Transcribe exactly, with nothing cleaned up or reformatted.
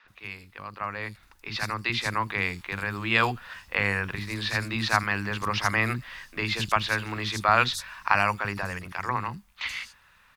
que, que vau treure aquesta notícia, no? que, que reduïeu el risc d'incendis amb el desbrossament d'eixes parcel·les municipals a la localitat de Benicarló, no?